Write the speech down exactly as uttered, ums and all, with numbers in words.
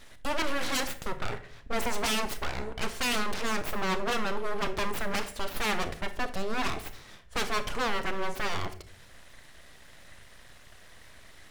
Even her housekeeper, Missus Ransford, a fine, handsome old woman who had been Sir Leicester's servant for fifty years, felt her cold and reserved.